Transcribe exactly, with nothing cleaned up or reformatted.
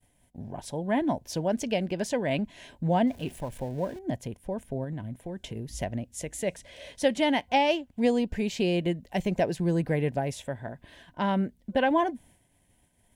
Russell Reynolds. So once again, give us a ring, one eight four four Wharton. That's eight four four, nine four two, seven eight six six. So Jenna, A, really appreciated. I think that was really great advice for her. Um, but I want to